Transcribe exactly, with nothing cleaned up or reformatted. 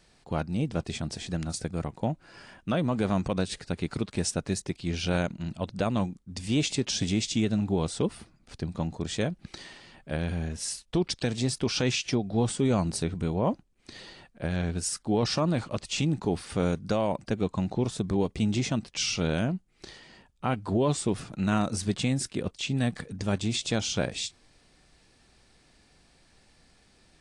dokładniej dwa tysiące siedemnastego roku. No i mogę wam podać takie krótkie statystyki, że oddano dwieście trzydzieści jeden głosów w tym konkursie. sto czterdzieści sześć głosujących było. Zgłoszonych odcinków do tego konkursu było pięćdziesiąt trzy, a głosów na zwycięski odcinek dwadzieścia sześć.